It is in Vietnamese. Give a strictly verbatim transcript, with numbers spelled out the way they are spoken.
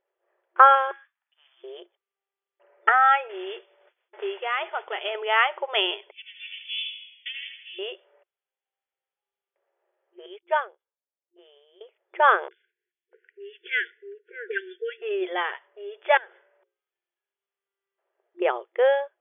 A姨，阿姨，chị gái hoặc là em gái của mẹ. Ý, ý trạng, ý trạng, ý trạng, chồng của dì là ý trạng. Biểu cơ,